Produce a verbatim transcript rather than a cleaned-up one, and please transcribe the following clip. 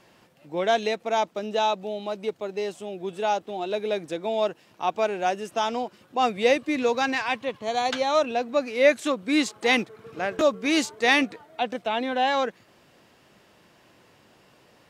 घोड़ा लेपरा पंजाब हूँ, मध्य प्रदेश हूँ, गुजरात हूँ, अलग अलग जगहों और आप पर राजस्थान हूँ, वहाँ वीआईपी लोगों ने अट ठहरा दिया और लगभग एक सौ बीस टेंट एक सौ बीस टेंट अट ताणियोड़ा है और